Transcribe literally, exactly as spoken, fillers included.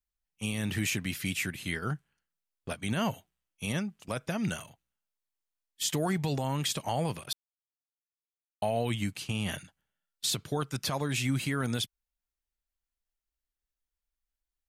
and who should be featured here, let me know and let them know. Story belongs to all of us. All you can. Support the tellers you hear in this.